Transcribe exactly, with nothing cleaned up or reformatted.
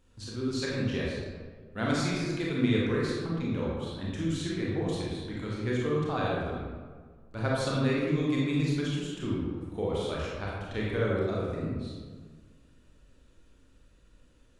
said with a second jest, "Ramesses has given me a brace of hunting dogs and two Syrian horses because he has grown tired of them. Perhaps someday he will give me his mistress too. Of course, I shall have to take her with other things."